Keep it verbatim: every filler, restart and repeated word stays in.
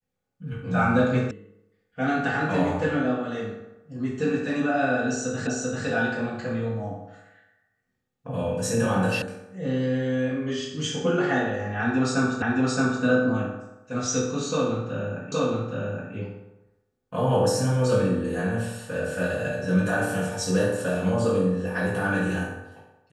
انت امم. عندك ميد، فانا امتحنت الميد اه. ترم الاولاني. الميد ترم التاني بقى لسه داخل لسه داخل عليه كمان كام يوم اهو. اه بس انت ما عندكش. آه، مش مش في كل حاجه يعني، عندي مثلا في عندي مثلا في ثلاث مواد. انت نفس القصه ولا انت ولا انت ايه؟ اه بس انا معظم ال... يعني انا في... في زي ما انت عارف انا في حاسبات، فمعظم الحاجات عملي يعني.